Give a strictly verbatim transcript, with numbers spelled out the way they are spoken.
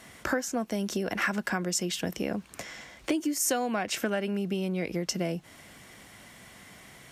personal thank you and have a conversation with you. Thank you so much for letting me be in your ear today.